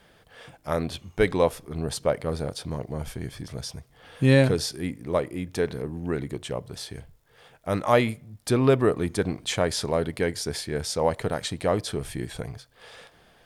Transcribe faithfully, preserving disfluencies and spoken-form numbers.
And big love and respect goes out to Mark Murphy if he's listening. Yeah. Because he, like, he did a really good job this year. And I deliberately didn't chase a load of gigs this year so I could actually go to a few things.